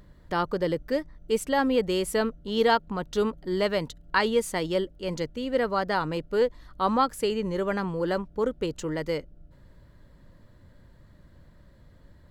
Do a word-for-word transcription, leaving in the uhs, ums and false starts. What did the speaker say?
தாக்குதலுக்கு இஸ்லாமிய தேசம், ஈராக் மற்றும் லெவன்ட் (ஐ.எஸ்.ஐ.எல்) என்ற தீவிரவாத அமைப்பு அமாக் செய்தி நிறுவனம் மூலம் பொறுப்பேற்றுள்ளது.